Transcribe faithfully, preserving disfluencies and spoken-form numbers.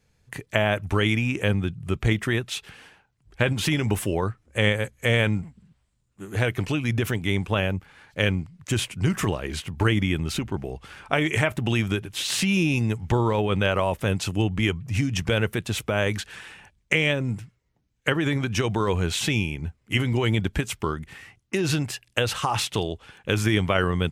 at Brady and the, the Patriots. Hadn't seen him before and, and had a completely different game plan and just neutralized Brady in the Super Bowl. I have to believe that seeing Burrow in that offense will be a huge benefit to Spags. And everything that Joe Burrow has seen, even going into Pittsburgh, isn't as hostile as the environment